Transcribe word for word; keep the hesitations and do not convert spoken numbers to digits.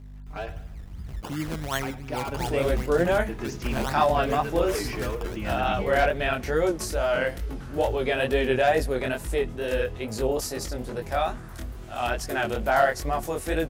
I even why I gotta say with Bruno, Carline Mufflers. Uh, we're out at Mount Druitt, so what we're going to do today is we're going to fit the exhaust system to the car. Uh, it's going to have a Varex muffler fitted